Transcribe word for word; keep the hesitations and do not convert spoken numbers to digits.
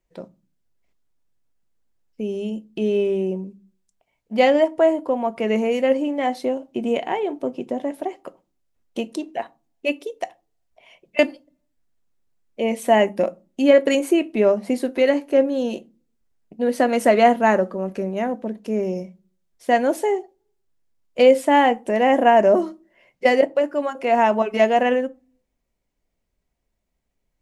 Sí, y ya después como que dejé de ir al gimnasio y dije, ay, un poquito de refresco. ¿Qué quita? ¿Qué quita? Em, Exacto. Y al principio, si supieras que a mí, no, o sea, me sabía raro, como que me hago porque, o sea, no sé. Exacto, era raro. Ya después como que ajá, volví a agarrar el...